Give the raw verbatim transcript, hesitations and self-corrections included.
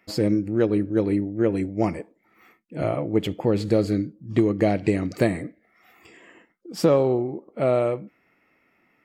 and really, really, really want it, uh, which of course doesn't do a goddamn thing. So uh,